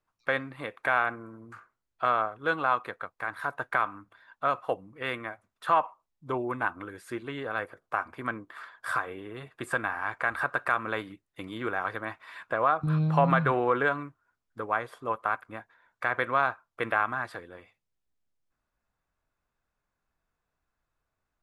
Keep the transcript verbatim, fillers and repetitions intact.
เป็นเหตุการณ์เอ่อเรื่องราวเกี่ยวกับการฆาตกรรมเออผมเองอ่ะชอบดูหนังหรือซีรีส์อะไรต่างๆที่มันไขปริศนาการฆาตกรรมอะไรอย่างนี้อยู่แล้วใช่ไหมแต่ว่าอืพอมาดูมเรื่อง The White Lotus เนี้ยกลายเป็นว่าเป็นดราม่าเฉยเลย